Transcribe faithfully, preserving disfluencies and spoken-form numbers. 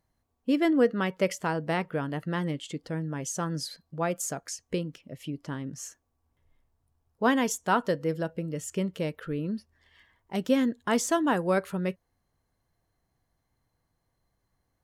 Even with my textile background, I've managed to turn my son's white socks pink a few times. When I started developing the skincare creams, again, I saw my work from a